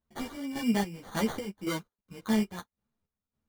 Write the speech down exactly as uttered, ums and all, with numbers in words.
ななじゅうねんだいに最盛期を迎えた。